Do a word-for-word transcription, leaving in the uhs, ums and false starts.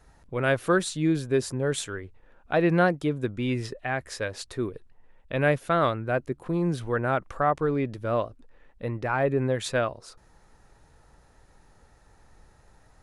When I first used this nursery, I did not give the bees access to it, and I found that the queens were not properly developed and died in their cells.